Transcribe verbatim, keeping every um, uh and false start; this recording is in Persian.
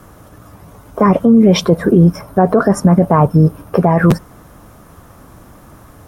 در این رشته توییت و دو قسمت بعدی که در روز